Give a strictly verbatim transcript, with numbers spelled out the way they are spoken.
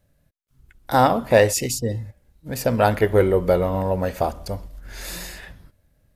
Ah, ok, sì, sì. Mi sembra anche quello bello, non l'ho mai fatto.